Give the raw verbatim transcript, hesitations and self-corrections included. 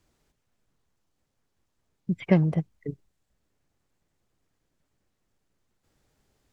確かに、確かに。